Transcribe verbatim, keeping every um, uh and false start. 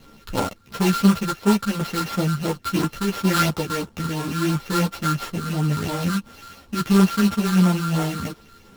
Listen to the full conversation and help to appreciate director or researchers on the line. You can listen to them online at